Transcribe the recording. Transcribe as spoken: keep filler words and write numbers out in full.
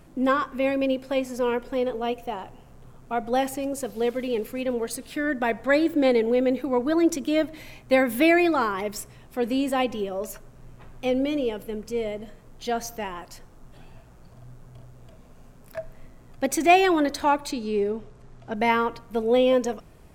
Not very many places on our planet like that. Our blessings of liberty and freedom were secured by brave men and women who were willing to give their very lives for these ideals, and many of them did just that. But today I want to talk to you about the land of